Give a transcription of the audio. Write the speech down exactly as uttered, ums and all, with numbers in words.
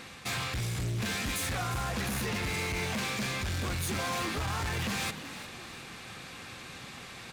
It's hard to see, but you're right.